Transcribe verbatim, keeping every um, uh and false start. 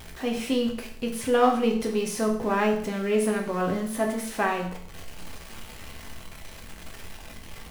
I think it's lovely to be so quiet and reasonable and satisfied.